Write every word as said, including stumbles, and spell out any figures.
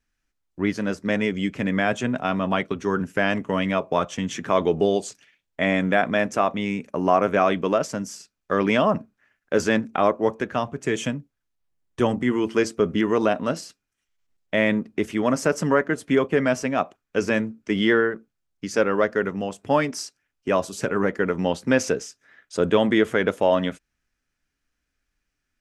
Reason, as many of you can imagine, I'm a Michael Jordan fan growing up watching Chicago Bulls, and that man taught me a lot of valuable lessons early on, as in outwork the competition, don't be ruthless, but be relentless. And if you want to set some records, be okay messing up. As in the year he set a record of most points, he also set a record of most misses. So don't be afraid to fall on your